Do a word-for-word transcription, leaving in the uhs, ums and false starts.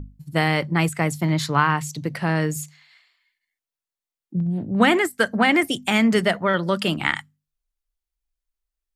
that nice guys finish last, because when is the when is the end that we're looking at?